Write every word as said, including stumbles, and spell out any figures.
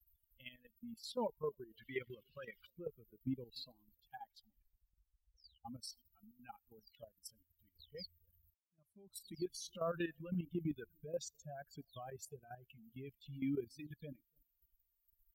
And it'd be so appropriate to be able to play a clip of the Beatles song Tax Money. I'm, a, I'm not going to try to sing it to you, okay? Now, folks, to get started, let me give you the best tax advice that I can give to you as independent